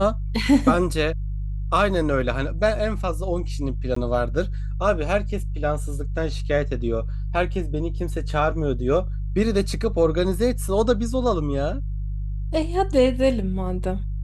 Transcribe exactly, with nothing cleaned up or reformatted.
Bence aynen öyle. Hani ben en fazla on kişinin planı vardır. Abi herkes plansızlıktan şikayet ediyor. Herkes beni kimse çağırmıyor diyor. Biri de çıkıp organize etsin. O da biz olalım ya. E hadi edelim madem.